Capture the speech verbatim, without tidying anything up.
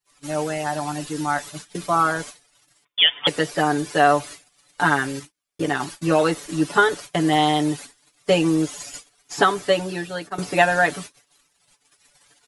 no way, I don't want to do March. It's too far. Yes. Get this done. So, um, you know, you always, you punt and then things, something usually comes together right before.